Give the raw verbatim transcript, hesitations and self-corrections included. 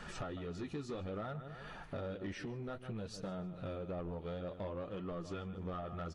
فیاضی که ظاهراً ایشون نتونستن در واقع آراء لازم و نظر